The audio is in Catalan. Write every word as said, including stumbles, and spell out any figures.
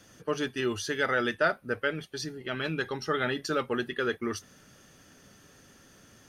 Que positiu sigui realitat depèn específicament de com s'organitzi la política de clúster.